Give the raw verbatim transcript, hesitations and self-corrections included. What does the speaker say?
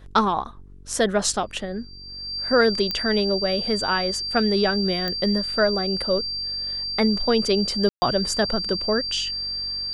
"Ah," said Rostopchín, hurriedly turning away his eyes from the young man in the fur-lined coat and pointing to the bottom step of the porch.